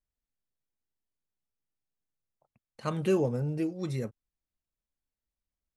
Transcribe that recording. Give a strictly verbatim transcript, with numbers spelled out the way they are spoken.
他们对我们的误解。